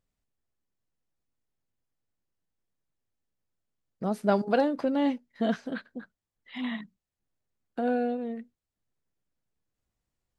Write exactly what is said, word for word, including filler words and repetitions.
Nossa, dá um branco, né? Ai.